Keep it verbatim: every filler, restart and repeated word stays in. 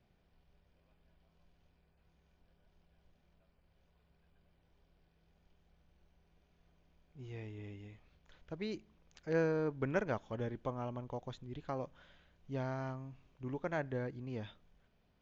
Iya, iya, iya. Tapi eh, bener nggak kok dari pengalaman Koko sendiri kalau yang dulu kan ada ini ya,